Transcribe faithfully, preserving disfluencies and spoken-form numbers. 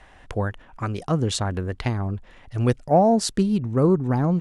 port on the other side of the town, and with all speed rode round